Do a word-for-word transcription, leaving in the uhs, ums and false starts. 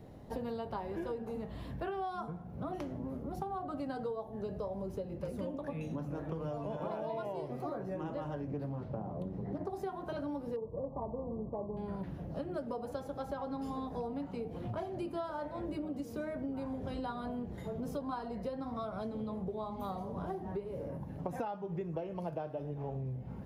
Na tayo, so hindi na. Pero, ay, masama ba ginagawa kung ganito ako magsalita? So, okay. Mas natural. Oo, oh, oh, kasi, mapahalin ka ng mga tao. Ganito kasi ako talagang magsalita. Oh, sabi mo, sabi mo. Ano, nagbabasa kasi ako ng mga comment eh. Ay, hindi ka, ano, hindi mo deserve, hindi mo kailangan na sumali dyan ng anong ng bunganga mo. Ay, be. Pasabog din ba yung mga dadalhin mong